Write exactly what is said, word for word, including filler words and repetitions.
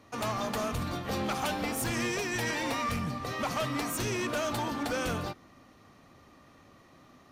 محنسين محنسين مولاي.